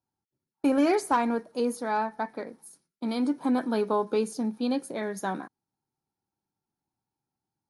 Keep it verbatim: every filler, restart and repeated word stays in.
They later signed with Ezra Records, an independent label based in Phoenix, Arizona.